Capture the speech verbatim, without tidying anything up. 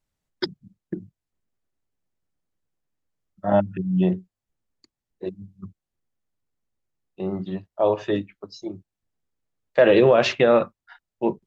Ah, entendi. Entendi. Ela fez, tipo assim. Cara, eu acho que ela.